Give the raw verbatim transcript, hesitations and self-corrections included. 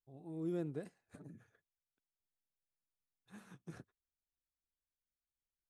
어, 의외인데?